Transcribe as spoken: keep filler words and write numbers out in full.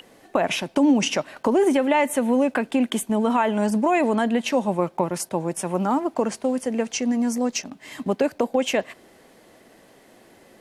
Перше, тому що коли з'являється велика кількість нелегальної зброї, вона для чого використовується? Вона використовується для вчинення злочину. Бо той, хто хоче